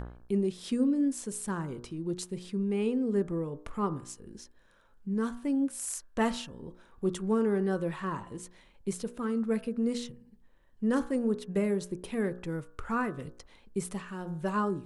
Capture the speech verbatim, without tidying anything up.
In the human society which the humane liberal promises, nothing special which one or another has is to find recognition. Nothing which bears the character of private is to have value.